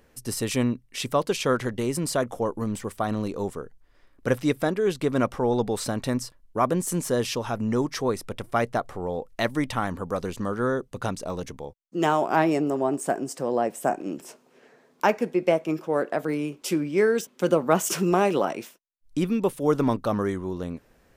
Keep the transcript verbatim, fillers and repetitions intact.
decision, she felt assured her days inside courtrooms were finally over. But if the offender is given a parolable sentence, Robinson says she'll have no choice but to fight that parole every time her brother's murderer becomes eligible. Now I am the one sentenced to a life sentence. I could be back in court every two years for the rest of my life. Even before the Montgomery ruling,